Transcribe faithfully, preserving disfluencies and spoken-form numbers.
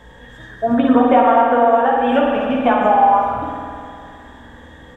Un bimbo si è ammalato all'asilo, quindi siamo